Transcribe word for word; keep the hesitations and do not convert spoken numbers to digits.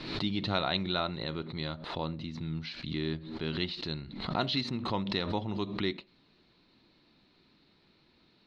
digital eingeladen. Er wird mir von diesem Spiel berichten. Anschließend kommt der Wochenrückblick.